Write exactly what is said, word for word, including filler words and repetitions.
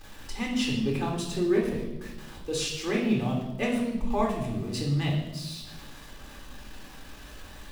Tension becomes terrific. The strain on every part of you is immense.